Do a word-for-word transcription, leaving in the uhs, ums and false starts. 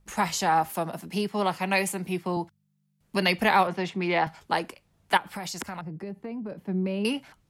pressure from other people. Like I know some people, when they put it out on social media, like that pressure is kind of like a good thing. But for me,